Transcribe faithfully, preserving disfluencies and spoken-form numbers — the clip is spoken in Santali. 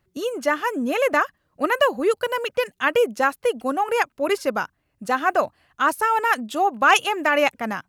ᱤᱧ ᱡᱟᱦᱟᱸᱧ ᱧᱮᱞ ᱮᱫᱟ ᱚᱱᱟ ᱫᱚ ᱦᱩᱭᱩᱜ ᱠᱟᱱᱟ ᱢᱤᱫᱴᱟᱝ ᱟᱹᱰᱤ ᱡᱟᱹᱥᱛᱤ ᱜᱚᱱᱚᱝ ᱨᱮᱭᱟᱜ ᱯᱚᱨᱤᱥᱮᱵᱟ ᱡᱟᱦᱟᱸ ᱫᱚ ᱟᱥᱟᱣᱟᱱᱟᱜ ᱡᱚ ᱵᱟᱭ ᱮᱢ ᱫᱟᱲᱮᱭᱟᱜ ᱠᱟᱱᱟ ᱾